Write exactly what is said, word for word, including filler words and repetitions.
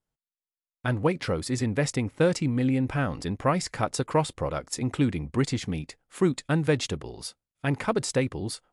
And Waitrose is investing thirty million pounds in price cuts across products including British meat, fruit and vegetables, and cupboard staples,